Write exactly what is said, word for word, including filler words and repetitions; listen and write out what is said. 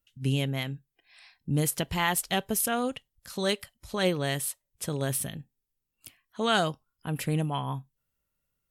V M M. Missed a past episode? Click playlist to listen. Hello, I'm Trina Mall.